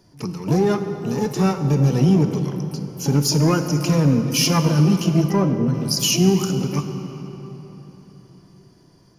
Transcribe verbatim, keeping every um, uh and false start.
الدولية لقيتها بملايين الدولارات. في نفس الوقت كان الشعب الأمريكي بيطالب مجلس الشيوخ بتق